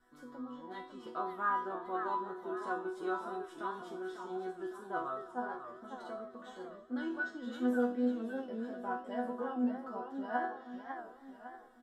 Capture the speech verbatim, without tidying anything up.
Co to może na jakiś owado podobny, który chciał być Josem i pszczoły się wreszcie nie zdecydował. Tak, może chciałby pokrzywić. No i właśnie żeśmy zrobili herbatę w ogromnym kotle.